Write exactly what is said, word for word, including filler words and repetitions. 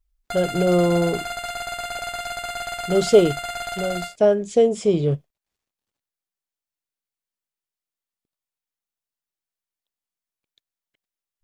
No, no, no sé, no es tan sencillo.